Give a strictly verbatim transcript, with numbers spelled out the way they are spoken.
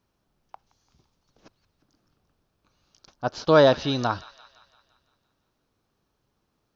отстой афина